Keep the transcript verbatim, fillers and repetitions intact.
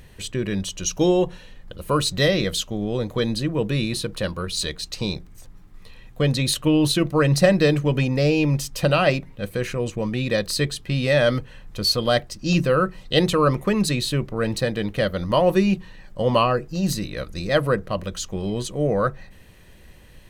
students to school. The first day of school in Quincy will be September sixteenth. Quincy School Superintendent will be named tonight. Officials will meet at six p.m. to select either interim Quincy Superintendent Kevin Mulvey, Omar Easy of the Everett Public Schools, or